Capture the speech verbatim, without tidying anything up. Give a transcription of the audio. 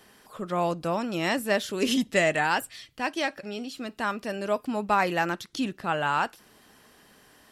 RODO, nie? Zeszły i teraz. Tak jak mieliśmy tam ten rok Mobile'a, znaczy kilka lat,